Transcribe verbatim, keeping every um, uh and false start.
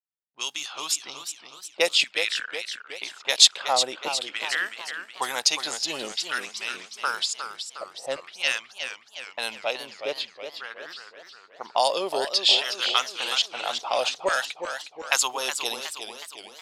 We'll be hosting Sketchubator, a sketch comedy incubator. We're going to take to Zoom starting May first at ten p.m. and inviting sketchubators from all over to share their unfinished and unpolished work as a way of getting